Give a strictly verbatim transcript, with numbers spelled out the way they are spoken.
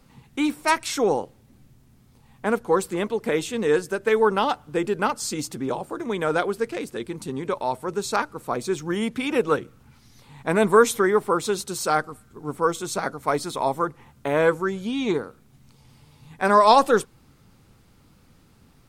effectual. And of course, the implication is that they were not, they did not cease to be offered, and we know that was the case. They continued to offer the sacrifices repeatedly. And then verse three refers to, sacri- refers to sacrifices offered every year. And our authors